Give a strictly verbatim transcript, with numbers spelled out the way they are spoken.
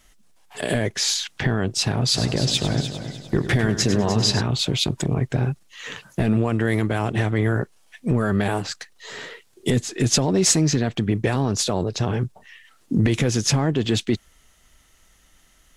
ex-parents' house, I guess, right? Your parents-in-law's house or something like that, and wondering about having her wear a mask. It's it's all these things that have to be balanced all the time, because it's hard to just be